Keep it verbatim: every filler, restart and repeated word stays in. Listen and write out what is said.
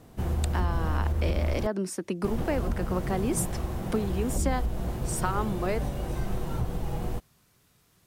А, э, рядом с этой группой, вот как вокалист, появился сам Мэтт